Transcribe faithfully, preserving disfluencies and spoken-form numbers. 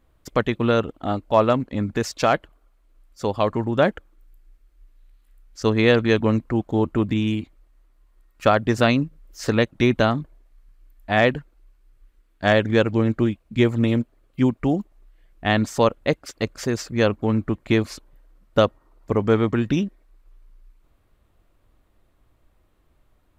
particular uh, column in this chart. So how to do that? So here we are going to go to the chart design, select data, add, add we are going to give name Q two, and for x-axis we are going to give the probability,